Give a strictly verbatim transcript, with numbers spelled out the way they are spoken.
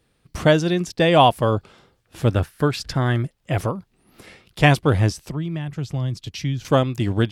President's Day offer for the first time ever. Casper has three mattress lines to choose from. The original